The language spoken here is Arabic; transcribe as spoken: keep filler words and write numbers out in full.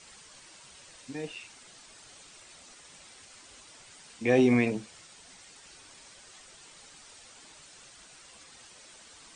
ماشي. جاي مني.